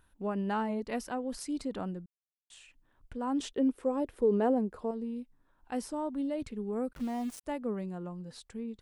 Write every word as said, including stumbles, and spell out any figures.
One night, as I was seated on the beach, plunged in frightful melancholy, I saw a belated workman staggering along the street.